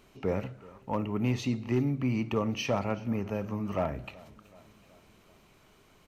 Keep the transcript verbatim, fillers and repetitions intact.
ber, ond wnes i ddim byd ond siarad meddai fy Nghymraeg.